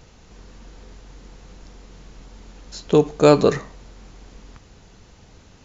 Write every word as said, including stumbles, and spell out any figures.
стоп кадр